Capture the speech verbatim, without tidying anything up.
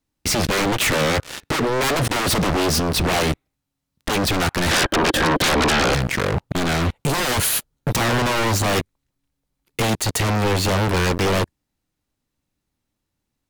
He's very mature, but none of those are the reasons why things are not going to happen between Gemini and Andrew, you know? Yeah, if Domino was like eight to ten years younger, it'd be like,